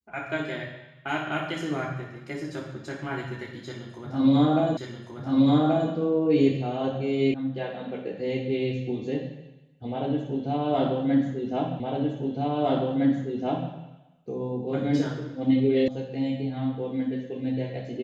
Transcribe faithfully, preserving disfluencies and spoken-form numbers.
आपका क्या है? आप आप कैसे भागते थे? कैसे चक चकमा देते थे टीचर लोग को बताओ? हमारा टीचर लोग को बताओ? हमारा तो ये था कि हम क्या काम करते थे कि स्कूल से हमारा जो स्कूल था हाँ, गवर्नमेंट स्कूल था हमारा जो स्कूल था हाँ, गवर्नमेंट स्कूल था। तो गवर्नमेंट अच्छा, स्कूल होने की वजह से सकते हैं कि हाँ गवर्नमेंट स्कूल में क्या क्या चीज़ें